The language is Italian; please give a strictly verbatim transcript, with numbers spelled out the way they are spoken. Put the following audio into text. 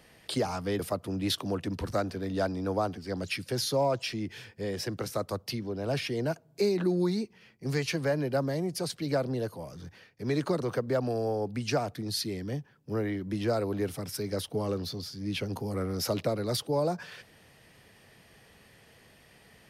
chiave, ha fatto un disco molto importante negli anni novanta che si chiama Ciffe e Soci, è sempre stato attivo nella scena, e lui invece venne da me e iniziò a spiegarmi le cose, e mi ricordo che abbiamo bigiato insieme. Uno di bigiare vuol dire far sega a scuola, non so se si dice ancora, saltare la scuola.